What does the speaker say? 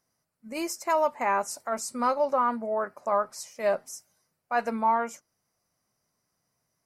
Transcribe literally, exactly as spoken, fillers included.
These telepaths are smuggled on board Clark's ships by the Mars.